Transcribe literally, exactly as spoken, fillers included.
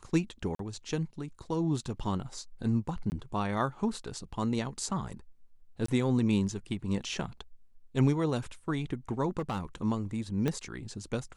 cleat door was gently closed upon us and buttoned by our hostess upon the outside, as the only means of keeping it shut, and we were left free to grope about among these mysteries as best